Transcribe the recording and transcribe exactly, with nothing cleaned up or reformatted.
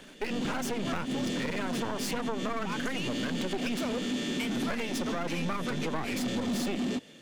In passing Baffles Bay, I saw several large crane men to the eastward, and many surprising mountains of ice and sea.